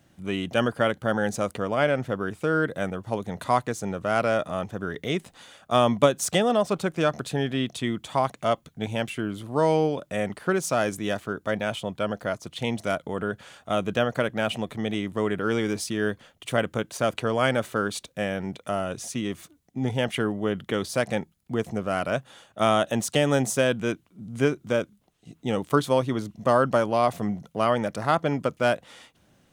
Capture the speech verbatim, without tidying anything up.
the Democratic primary in South Carolina on February third and the Republican caucus in Nevada on February eighth. Um, but Scanlon also took the opportunity to talk up New Hampshire's role and criticize the effort by National Democrats to change that order. Uh, the Democratic National Committee voted earlier this year to try to put South Carolina first and uh, see if New Hampshire would go second with Nevada. Uh, and Scanlon said that th- that, you know, first of all, he was barred by law from allowing that to happen, but that